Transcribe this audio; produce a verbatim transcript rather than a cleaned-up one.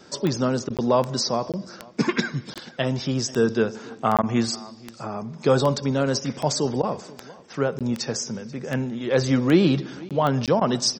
He's known as the beloved disciple, and he's the, the um, he's um, goes on to be known as the apostle of love throughout the New Testament. And as you read First John, it's